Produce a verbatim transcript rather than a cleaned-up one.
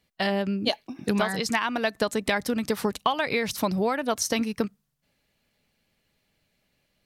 Um, ja, dat is namelijk dat ik daar toen ik er voor het allereerst van hoorde, dat is denk ik een